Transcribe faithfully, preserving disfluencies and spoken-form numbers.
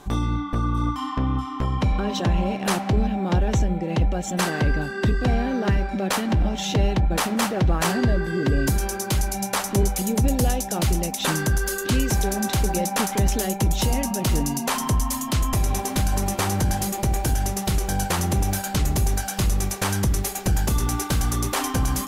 आशा है आपको हमारा संग्रह पसंद आएगा। कृपया लाइक बटन और शेयर बटन दबाना न भूलें। Hope you will like our collection. Please don't forget to press like and share button.